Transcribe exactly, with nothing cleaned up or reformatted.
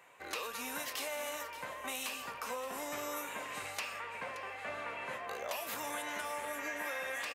Lord, you have kept me close.